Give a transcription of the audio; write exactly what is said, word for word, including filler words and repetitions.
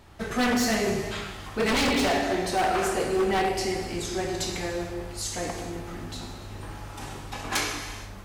Printing with an inkjet printer is that your negative is ready to go straight from the printer.